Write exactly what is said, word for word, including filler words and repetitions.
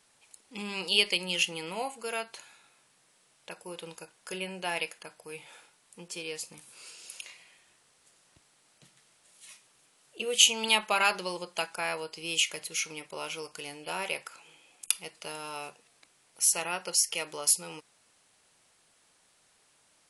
И это Нижний Новгород. Такой вот он, как календарик такой интересный. И очень меня порадовала вот такая вот вещь. Катюша мне положила календарик. Это Саратовский областной музей.